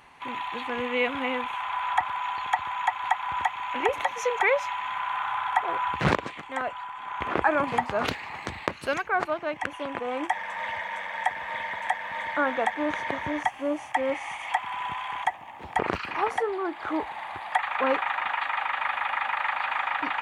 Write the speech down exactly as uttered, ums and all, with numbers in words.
This other video I have. Are these the same phrase? Oh. No, I don't think so. Some of the cars look like the same thing. Oh, I got this, got this, this, this. Awesome, really cool. Wait.